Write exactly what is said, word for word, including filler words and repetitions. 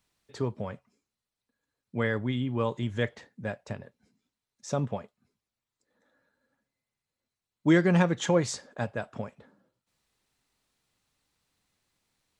to a point where we will evict that tenant. Some point. We are going to have a choice at that point.